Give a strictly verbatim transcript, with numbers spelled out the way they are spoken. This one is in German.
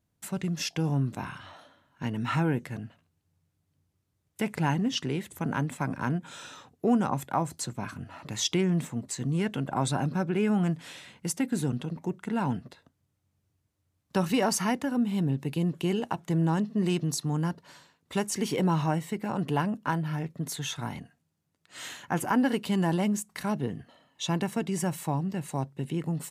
vor dem Sturm war, einem Hurrikan. Der Kleine schläft von Anfang an, ohne oft aufzuwachen. Das Stillen funktioniert und außer ein paar Blähungen ist er gesund und gut gelaunt. Doch wie aus heiterem Himmel beginnt Gil ab dem neunten Lebensmonat plötzlich immer häufiger und lang anhaltend zu schreien. Als andere Kinder längst krabbeln, scheint er vor dieser Form der Fortbewegung